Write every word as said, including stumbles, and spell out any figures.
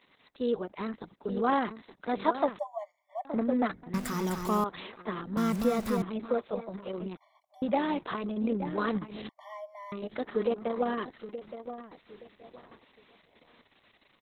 ที่อวดอ้างสรรพคุณว่ากระชับสัดส่วนน้ำหนักนะคะแล้วก็สามารถที่จะทำให้สวดทรงองค์เอวเนี่ยที่ได้ภายในหนึ่งวันก็คือเรียกได้ว่า